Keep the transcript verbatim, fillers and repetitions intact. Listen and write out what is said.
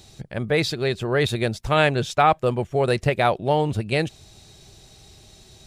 And basically, it's a race against time to stop them before they take out loans against you.